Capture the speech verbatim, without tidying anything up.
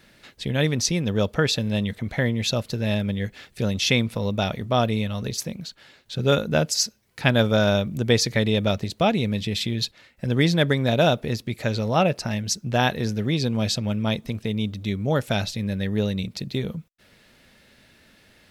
So you're not even seeing the real person, then you're comparing yourself to them and you're feeling shameful about your body and all these things. So the, that's kind of uh, the basic idea about these body image issues. And the reason I bring that up is because a lot of times that is the reason why someone might think they need to do more fasting than they really need to do.